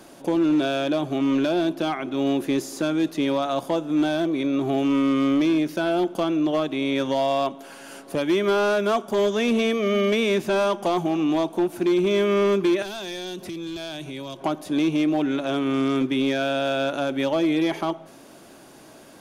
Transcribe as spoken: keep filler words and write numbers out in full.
قلنا لهم لا تعدوا في السبت وأخذنا منهم ميثاقا غليظا فبما نقضهم ميثاقهم وكفرهم بآيات الله وقتلهم الأنبياء بغير حق